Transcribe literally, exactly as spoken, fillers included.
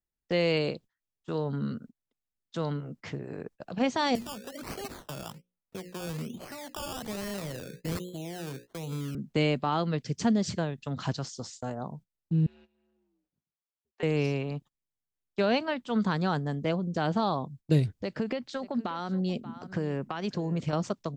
그때 좀, 좀 그 회사에서 조금 쉬었어요. 조금 휴가를 내고 좀 내 마음을 되찾는 시간을 좀 가졌었어요. 음, 네. 여행을 좀 다녀왔는데 혼자서. 네. 근데 그게 조금 마음이 그 많이 도움이 되었었던